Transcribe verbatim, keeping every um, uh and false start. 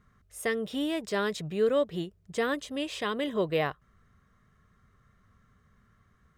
संघीय जाँच ब्यूरो भी जाँच में शामिल हो गया।